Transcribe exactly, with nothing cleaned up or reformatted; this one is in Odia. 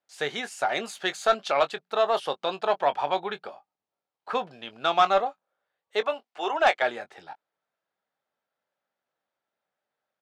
ସେହି ସାଇନ୍ସ ଫିକ୍ସନ୍ ଚଳଚ୍ଚିତ୍ରର ସ୍ୱତନ୍ତ୍ର ପ୍ରଭାବଗୁଡ଼ିକ ଖୁବ୍ ନିମ୍ନମାନର ଏବଂ ପୁରୁଣା କାଳିଆ ଥିଲା।